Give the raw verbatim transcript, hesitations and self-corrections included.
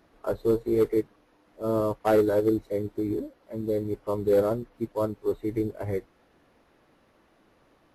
associated uh, file I will send to you, and then from there on keep on proceeding ahead.